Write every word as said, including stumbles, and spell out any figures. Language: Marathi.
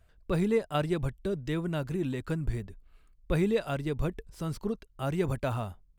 पहिले आर्यभट्ट देवनागरी लेखनभेद पहिले आर्यभट संस्कृत आर्यभटः